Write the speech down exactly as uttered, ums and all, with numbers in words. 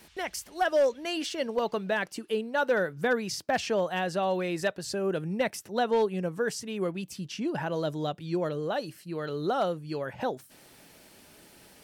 Next Level Nation, welcome back to another very special, as always, episode of Next Level University, where we teach you how to level up your life, your love, your health.